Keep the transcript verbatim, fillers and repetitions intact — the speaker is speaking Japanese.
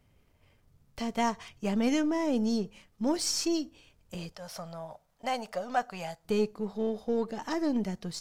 ただ辞める前にもし、えーと、その何かうまくやっていく方法があるんだとし